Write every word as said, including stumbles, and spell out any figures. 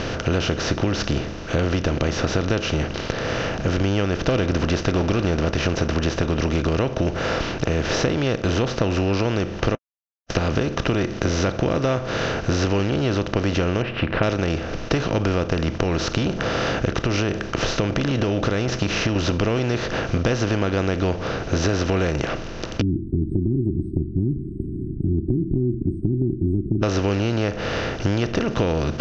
Leszek Sykulski. Witam Państwa serdecznie. W miniony wtorek, dwudziestego grudnia dwa tysiące dwudziestego drugiego roku, w Sejmie został złożony projekt ustawy, który zakłada zwolnienie z odpowiedzialności karnej tych obywateli Polski, którzy wstąpili do ukraińskich sił zbrojnych bez wymaganego zezwolenia. Ten projekt ustawy zakłada zwolnienie nie tylko